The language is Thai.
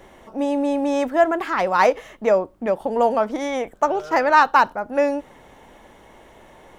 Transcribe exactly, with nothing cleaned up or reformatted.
มีมีมีเพื่อนมันถ่ายไว้เดี๋ยวเดี๋ยวคงลงอ่ะพี่ต้องใช้เวลาตัดแบบนึง